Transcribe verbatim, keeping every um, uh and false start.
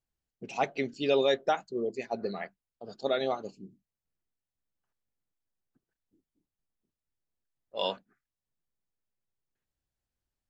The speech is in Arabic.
تتحكم فيه ده لغايه تحت ويبقى في حد معاك، هتختار انهي واحده فيهم؟ اه.